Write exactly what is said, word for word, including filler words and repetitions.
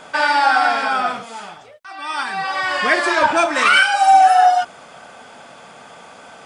Wait till you're public.